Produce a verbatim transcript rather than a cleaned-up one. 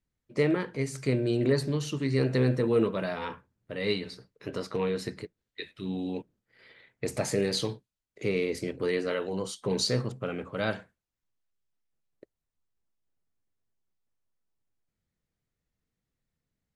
El tema es que mi inglés no es suficientemente bueno para, para ellos. Entonces, como yo sé que, que tú estás en eso, eh, si me podrías dar algunos consejos para mejorar.